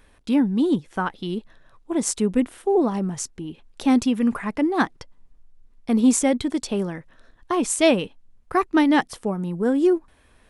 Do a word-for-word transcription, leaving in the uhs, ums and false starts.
"Dear me," thought he, "what a stupid fool I must be, can't even crack a nut." And he said to the tailor, "I say, crack my nuts for me, will you?"